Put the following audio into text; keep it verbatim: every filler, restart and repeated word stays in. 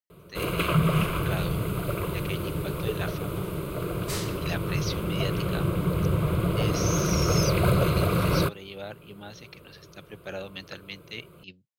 justificado, ya que el impacto de la fama y la presión mediática es muy difícil sobrellevar, y más es que no se está preparado mentalmente y